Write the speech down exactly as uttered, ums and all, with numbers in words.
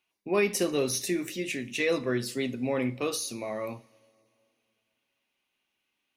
Wait till those two future jailbirds read the Morning Post tomorrow.